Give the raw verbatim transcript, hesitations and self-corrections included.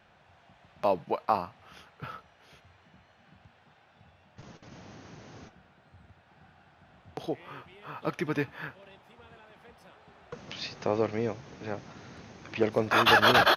Oh, what? Ah. Ojo, actívate. Si estaba dormido, o sea, me pilló el control dormido.